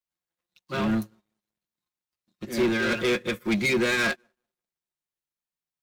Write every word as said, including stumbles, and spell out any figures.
Well, it's yeah, either, yeah. if, if we do that,